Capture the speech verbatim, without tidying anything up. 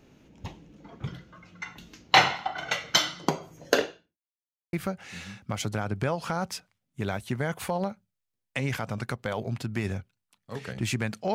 Mm-hmm. Maar zodra de bel gaat, je laat je werk vallen en je gaat naar de kapel om te bidden. Okay. Dus je bent